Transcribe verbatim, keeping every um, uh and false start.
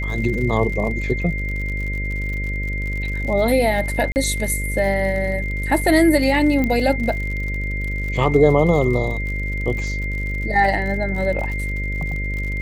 هنجيب ايه النهارده؟ عندك فكرة؟ والله يا اتفقتش بس آه، حاسه ننزل يعني موبايلات بقى. في حد جاي معانا ولا فاكس؟ لا لا انا نازله النهارده لوحدي.